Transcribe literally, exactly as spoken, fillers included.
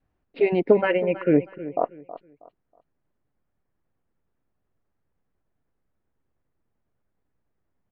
急に隣に来る人が。